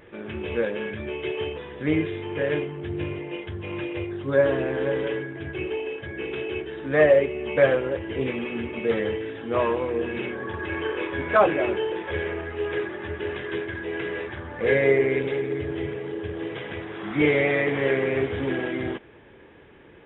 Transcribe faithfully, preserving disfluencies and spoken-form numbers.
Listen, swear, sleigh bell in the snow. Italia. E viene giù